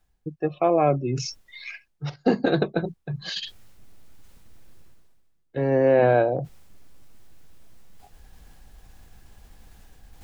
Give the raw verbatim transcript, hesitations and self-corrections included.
de ter falado isso. É,